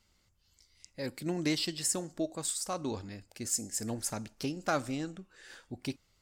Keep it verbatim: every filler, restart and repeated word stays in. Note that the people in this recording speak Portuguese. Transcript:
É, o que não deixa de ser um pouco assustador, né? Porque assim, você não sabe quem tá vendo, o que